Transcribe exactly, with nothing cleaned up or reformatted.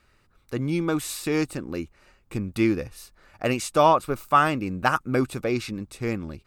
then you most certainly can do this. And it starts with finding that motivation internally.